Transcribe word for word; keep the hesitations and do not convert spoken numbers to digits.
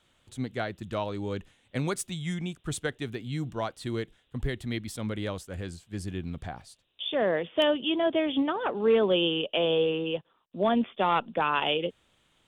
Ultimate Guide to Dollywood, and what's the unique perspective that you brought to it compared to maybe somebody else that has visited in the past? Sure. So, you know, there's not really a one-stop guide.